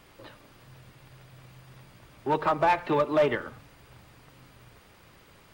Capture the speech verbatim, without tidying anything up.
We'll come back to it later.